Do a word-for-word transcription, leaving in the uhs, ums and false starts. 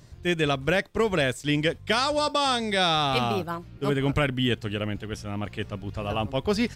della Break Pro Wrestling Kawabanga. Evviva! Dovete comprare il biglietto, chiaramente questa è una marchetta buttata là un po' così.